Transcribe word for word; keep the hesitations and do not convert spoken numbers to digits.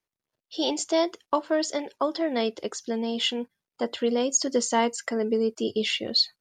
He instead offers an alternate explanation that relates to the site's scalability issues.